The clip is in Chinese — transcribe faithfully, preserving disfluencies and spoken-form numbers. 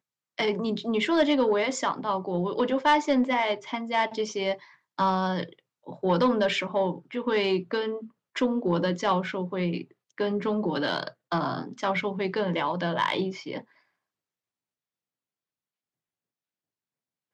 哎，你你说的这个我也想到过，我我就发现在参加这些，呃，活动的时候，就会跟中国的教授会跟中国的，呃，教授会更聊得来一些。